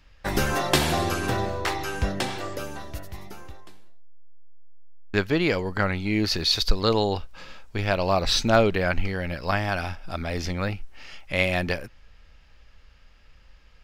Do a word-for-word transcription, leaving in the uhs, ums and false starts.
The video we're going to use is just a little, we had a lot of snow down here in Atlanta, amazingly, and